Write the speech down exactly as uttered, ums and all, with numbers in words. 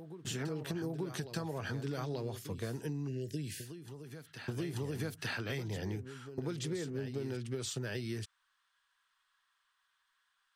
وأقول لك التمر الحمد لله الله وفق يعني إنه نظيف نظيف نظيف يفتح العين يعني. وبالجبيل من الجبيل الصناعية